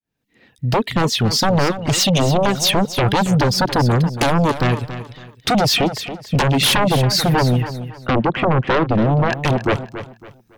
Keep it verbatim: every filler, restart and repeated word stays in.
Deux créations sonores issues des immersions en résidence autonome et en EHPAD. Tout de suite, dans les champs de nos souvenirs, un documentaire de Nina Elbois.